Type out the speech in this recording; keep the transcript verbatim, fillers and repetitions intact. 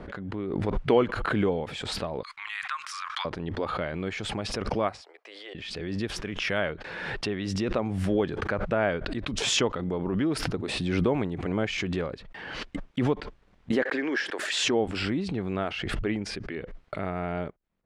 как бы вот только клево все стало. У меня и там-то зарплата неплохая, но еще с мастер-классами ты едешь, тебя везде встречают, тебя везде там водят, катают, и тут все как бы обрубилось, ты такой сидишь дома и не понимаешь, что делать. И, и вот я клянусь, что все в жизни в нашей, в принципе, э,